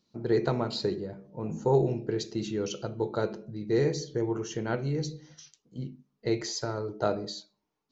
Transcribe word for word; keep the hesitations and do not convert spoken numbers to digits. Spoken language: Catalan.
Dret a Marsella, on fou un prestigiós advocat d'idees revolucionàries i exaltades.